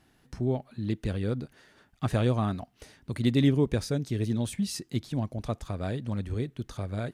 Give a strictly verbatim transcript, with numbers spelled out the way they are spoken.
pour les périodes inférieures à un an. Donc il est délivré aux personnes qui résident en Suisse et qui ont un contrat de travail dont la durée de travail